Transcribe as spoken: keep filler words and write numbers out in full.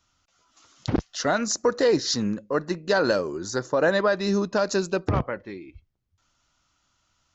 Transportation or the gallows for anybody who touches the property.